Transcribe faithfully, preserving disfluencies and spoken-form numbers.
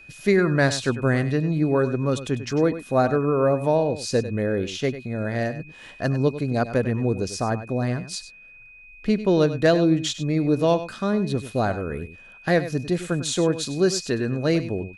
"Fear, Master Brandon, you are the most adroit flatterer of all," said Mary, shaking her head and looking up at him with a side glance. "People have deluged me with all kinds of flattery. I have the different sorts listed and labeled.